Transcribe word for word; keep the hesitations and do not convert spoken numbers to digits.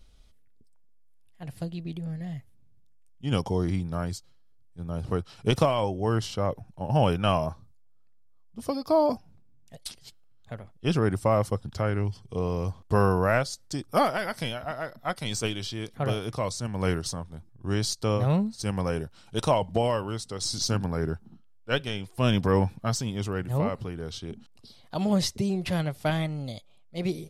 How the fuck you be doing that? You know Corey, he nice. He's a nice person. They call Worst Shop. Oh, wait, nah. What the fuck it called? Hold on. It's rated five fucking titles. Uh, Barastic. Oh, I, I can't. I, I I can't say this shit. Hold but on. It called Simulator something. Rista no? Simulator. It called Bar Rista Simulator. That game funny, bro. I seen It's Rated nope. five play that shit. I'm on Steam trying to find it. Maybe